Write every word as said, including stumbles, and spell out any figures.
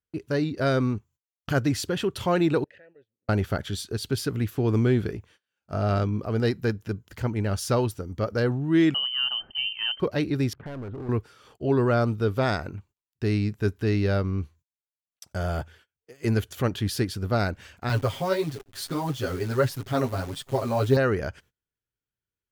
they um, had these special tiny little cameras manufacturers specifically for the movie. Um, I mean, they, they the company now sells them, but they're really put eight of these cameras all all around the van, the the the um uh in the front two seats of the van, and behind ScarJo in the rest of the panel van, which is quite a large area.